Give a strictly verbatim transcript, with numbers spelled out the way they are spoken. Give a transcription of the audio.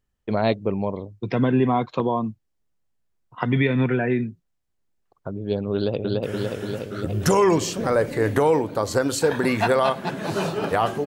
معاك بالمرة. وتملي معاك طبعا. حبيبي يا نور العين. حبيبي يا نور الله. Dolů, Smeleky, dolů, ta zem se blížila. Já